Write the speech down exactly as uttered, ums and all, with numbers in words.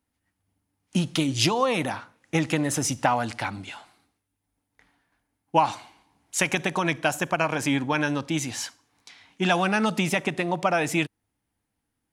y que yo era el que necesitaba el cambio. Wow, sé que te conectaste para recibir buenas noticias. Y la buena noticia que tengo para decir